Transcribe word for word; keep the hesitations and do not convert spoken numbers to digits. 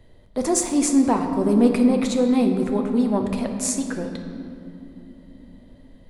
Let us hasten back, or they may connect your name with what we want kept secret.